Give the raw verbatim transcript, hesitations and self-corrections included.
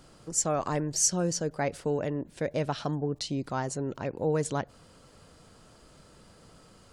So I'm so, so grateful and forever humbled to you guys, and I always like